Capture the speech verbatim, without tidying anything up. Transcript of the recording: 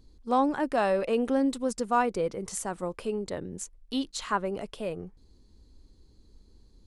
Long ago, England was divided into several kingdoms, each having a king.